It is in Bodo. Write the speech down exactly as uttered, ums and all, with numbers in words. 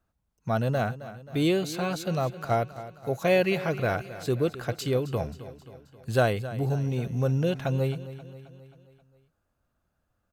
मानोना बेयो सा-सोनाब घाट अखायारि हाग्रा जोबोद खाथियाव दं, जाय बुहुमनि मोन्नो थाङै